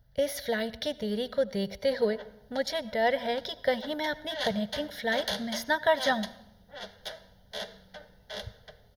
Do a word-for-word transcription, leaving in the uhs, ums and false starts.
इस फ्लाइट की देरी को देखते हुए मुझे डर है कि कहीं मैं अपनी कनेक्टिंग फ्लाइट मिस ना कर जाऊं।